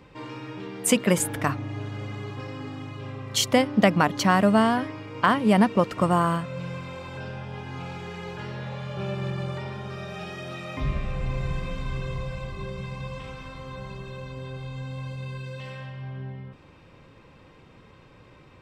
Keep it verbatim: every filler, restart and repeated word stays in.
Cyklistka. Čte Dagmar Čárová a Jana Plotková.